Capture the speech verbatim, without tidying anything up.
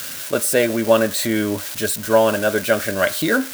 let's say we wanted to just draw in another junction right here.